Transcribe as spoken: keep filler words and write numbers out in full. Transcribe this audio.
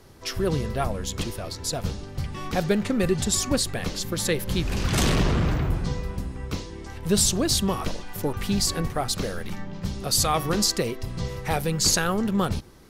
trillion dollars in two thousand seven, have been committed to Swiss banks for safekeeping. The Swiss model for peace and prosperity, a sovereign state having sound money